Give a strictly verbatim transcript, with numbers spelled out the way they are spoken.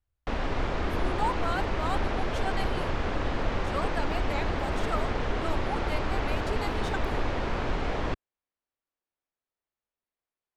ફૂલો પર પગ મૂકશો નહીં. જો તમે તેમ કરશો તો હું તેમને વેચી નહીં શકું.